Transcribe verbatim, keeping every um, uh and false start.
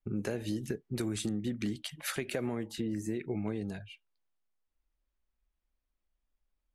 David, d'origine biblique, fréquemment utilisé au Moyen Âge.